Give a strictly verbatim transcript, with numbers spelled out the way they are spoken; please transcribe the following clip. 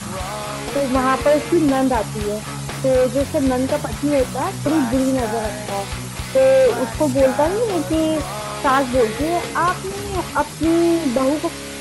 तो वहाँ पर उसकी नंद आती है, तो जो सब नंद का पति होता है थोड़ी बुरी नजर रखता है, तो उसको बोलता नहीं है कि सास बोलती है आपने अपनी बहू को